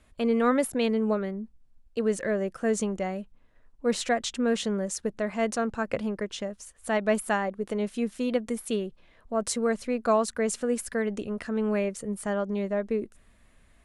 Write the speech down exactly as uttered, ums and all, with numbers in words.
An enormous man and woman, it was early closing day, were stretched motionless with their heads on pocket handkerchiefs, side by side within a few feet of the sea, while two or three gulls gracefully skirted the incoming waves and settled near their boots.